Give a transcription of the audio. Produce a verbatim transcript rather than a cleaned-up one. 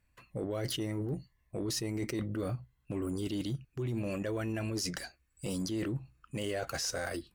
obwa kyenvu obusengekeddwa mu lunyiriri buli munda wa nnamuziga enjeru n'ey'akasaayi.